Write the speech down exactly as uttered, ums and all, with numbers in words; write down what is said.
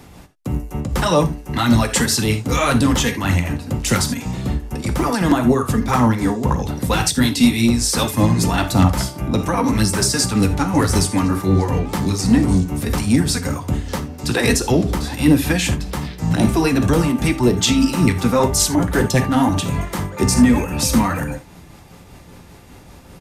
Hello, I'm Electricity. Uh, don't shake my hand. Trust me. You probably know my work from powering your world. Flat screen T Vs, cell phones, laptops. The problem is the system that powers this wonderful world was new fifty years ago. Today it's old, inefficient. Thankfully, the brilliant people at G E have developed smart grid technology. It's newer, smarter.